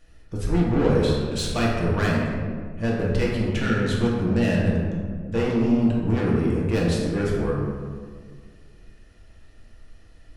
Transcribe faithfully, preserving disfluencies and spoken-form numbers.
The three boys, despite their rank, had been taking turns with the men, and they leaned wearily against the earthwork.